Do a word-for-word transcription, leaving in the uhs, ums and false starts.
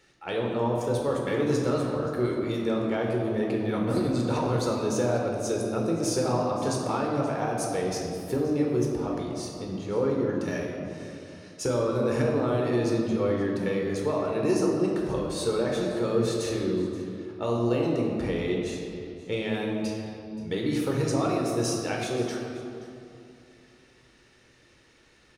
I don't know if this works. Maybe this does work. We, we, the other guy could be making, you know, millions of dollars on this ad, but it says nothing to sell. I'm just buying up ad space and filling it with puppies. Enjoy your day. So then the headline is enjoy your day as well. And it is a link post. So it actually goes to a landing page, and maybe for his audience, this is actually a